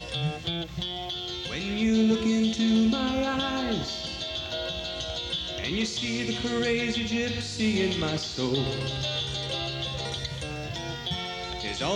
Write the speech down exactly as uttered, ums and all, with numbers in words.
When you look into my eyes and you see the crazy gypsy in my soul,